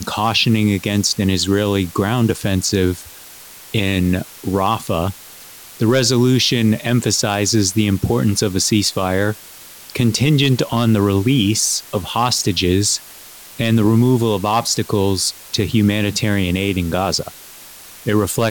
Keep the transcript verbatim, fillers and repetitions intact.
cautioning against an Israeli ground offensive in Rafah. The resolution emphasizes the importance of a ceasefire contingent on the release of hostages and the removal of obstacles to humanitarian aid in Gaza. It reflects